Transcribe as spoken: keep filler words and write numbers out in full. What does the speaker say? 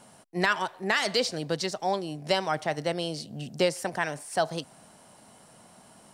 Not, not additionally, but just only them are attracted. That means you, there's some kind of self-hate.